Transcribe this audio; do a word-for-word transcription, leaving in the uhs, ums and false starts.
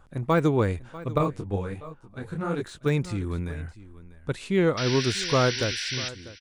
And by the way, about the boy, I could not explain to you in there, but here I will describe that scene to you.